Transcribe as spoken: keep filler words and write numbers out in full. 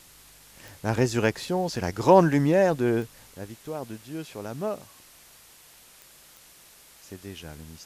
La résurrection, c'est la grande lumière de la victoire de Dieu sur la mort. C'est déjà le mystère.